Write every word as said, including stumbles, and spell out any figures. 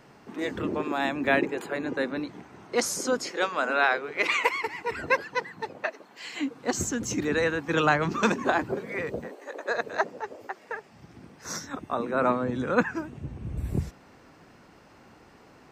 Petrol पम्पमा आयौँ, गाडी त छैन तैपनि यसो छिरौँ भनेर आएको के यसो छिरेर यतातिर लागौँ भनेर आएको के हल्का रमाइलो।